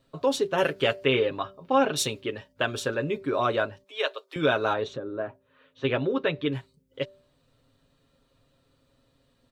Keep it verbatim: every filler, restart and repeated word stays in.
On tosi tärkeä teema, varsinkin tämmöiselle nykyajan tietotyöläiselle sekä muutenkin